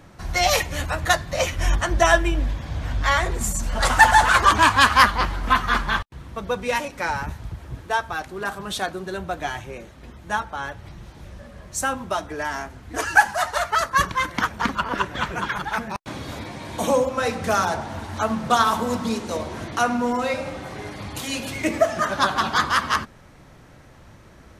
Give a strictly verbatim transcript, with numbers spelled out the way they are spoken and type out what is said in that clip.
Te! Ang kate! Ang daming ants! Pagbabiyahe ka, dapat wala ka masyadong dalang bagahe. Dapat, sambag lang. Oh my God! Ang baho dito. Amoy kiki.